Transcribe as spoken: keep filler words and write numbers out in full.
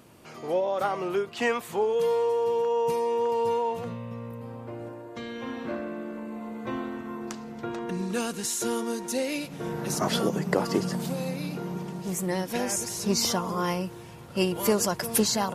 What I'm looking for. Another summer day. Absolutely gutted. He's nervous, he's shy, he feels like a fish out